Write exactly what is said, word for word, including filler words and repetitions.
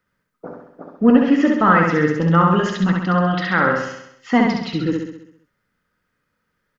One of his advisors, the novelist Macdonald Harris, sent it to his